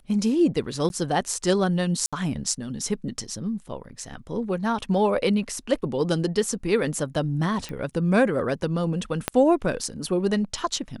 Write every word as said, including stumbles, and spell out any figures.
Indeed, the results of that still unknown science known as hypnotism, for example, were not more inexplicable than the disappearance of the matter of the murderer at the moment when four persons were within touch of him.